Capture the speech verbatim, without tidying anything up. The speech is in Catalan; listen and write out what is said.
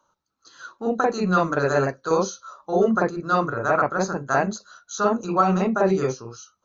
Un petit nombre d'electors o un petit nombre de representants són igualment perillosos.